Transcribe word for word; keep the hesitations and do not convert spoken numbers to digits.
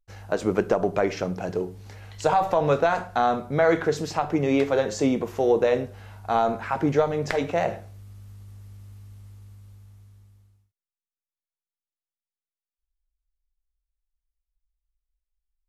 as with a double bass drum pedal. So have fun with that. Um, Merry Christmas, Happy New Year if I don't see you before then. Um, happy drumming, take care.